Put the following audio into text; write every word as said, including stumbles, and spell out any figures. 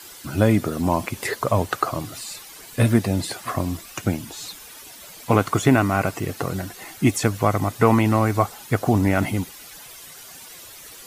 Labor market outcomes. Evidence from twins. Oletko sinä määrätietoinen, itsevarma, dominoiva ja kunnianhimoinen?